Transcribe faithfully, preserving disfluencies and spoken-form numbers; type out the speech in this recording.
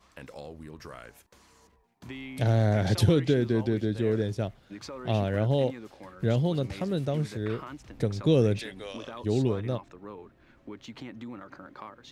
and all-wheel drive. 哎，就对对对对，就有点像啊。然后，然后呢，他们当时整个的这个游轮呢，